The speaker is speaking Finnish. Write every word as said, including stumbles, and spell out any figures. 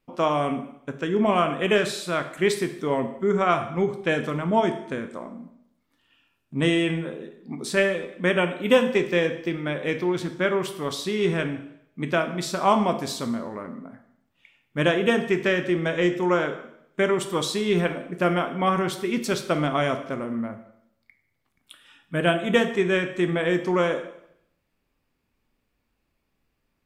sanotaan, että Jumalan edessä kristitty on pyhä, nuhteeton ja moitteeton, niin se meidän identiteettimme ei tulisi perustua siihen, mitä, missä ammatissa me olemme. Meidän identiteetimme ei tule perustua siihen, mitä me mahdollisesti itsestämme ajattelemme. Meidän identiteettimme ei tule